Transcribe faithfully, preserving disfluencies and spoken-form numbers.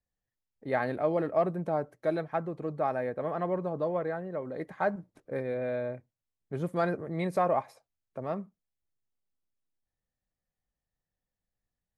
يعني الاول الارض، انت هتكلم حد وترد عليا، تمام. انا برضه هدور، يعني لو لقيت حد آه نشوف مين مين سعره احسن. تمام.